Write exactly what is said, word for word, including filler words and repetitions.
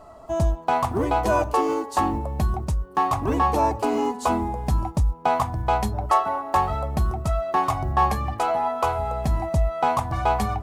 Rika Kichi, Rika Kichi.